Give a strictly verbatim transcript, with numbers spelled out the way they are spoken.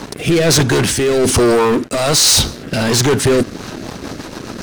he has a good feel for us. Uh, he's a good feel